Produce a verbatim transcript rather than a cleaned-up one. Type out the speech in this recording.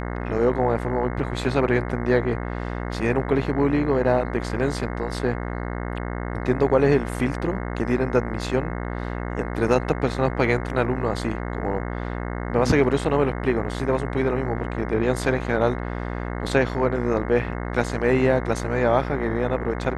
Lo veo como de forma muy prejuiciosa, pero yo entendía que si era un colegio público era de excelencia, entonces entiendo cuál es el filtro que tienen de admisión entre tantas personas para que entren alumnos así. Como me pasa que por eso no me lo explico, no sé si te pasa un poquito lo mismo, porque deberían ser en general, no sé, jóvenes de tal vez clase media, clase media baja, que querían aprovechar